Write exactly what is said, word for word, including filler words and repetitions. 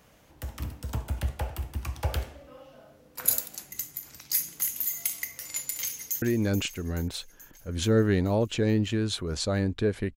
Instruments, observing all changes with scientific